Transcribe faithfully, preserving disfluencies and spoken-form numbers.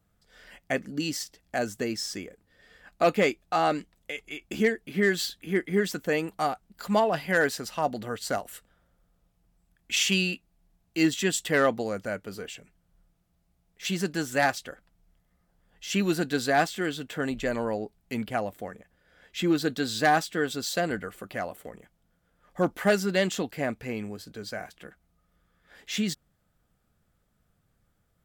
at least as they see it. Okay, um, here, here's here, here's the thing. Uh, Kamala Harris has hobbled herself. She is just terrible at that position. She's a disaster. She was a disaster as Attorney General in California. She was a disaster as a senator for California. Her presidential campaign was a disaster. She's